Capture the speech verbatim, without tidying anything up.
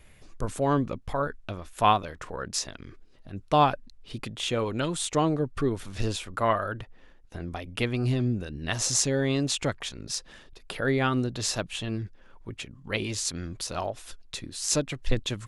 performed the part of a father towards him, and thought he could show no stronger proof of his regard than by giving him the necessary instructions to carry on the deception which had raised himself to such a pitch of